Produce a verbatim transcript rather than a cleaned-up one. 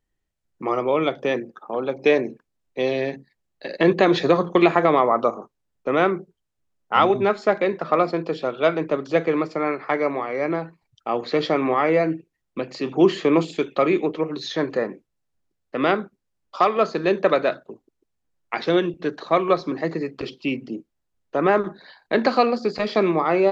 ما انا بقول لك تاني، هقول لك تاني. إيه، انت مش هتاخد كل حاجه مع بعضها. تمام. عود تمام. نفسك، انت خلاص انت شغال، انت بتذاكر مثلا حاجه معينه او سيشن معين، ما تسيبهوش في نص الطريق وتروح لسيشن تاني. تمام. خلص اللي انت بدأته عشان تتخلص من حته التشتيت دي. تمام. انت خلصت سيشن معين،